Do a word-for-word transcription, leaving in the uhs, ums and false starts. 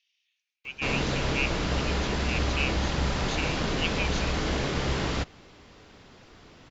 but they're also good for the two teams. So you have some